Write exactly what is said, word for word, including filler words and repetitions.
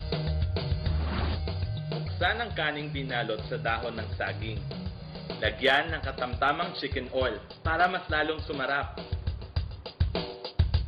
Buksan ang kaning binalot sa dahon ng saging. Lagyan ng katamtamang chicken oil para mas lalong sumarap.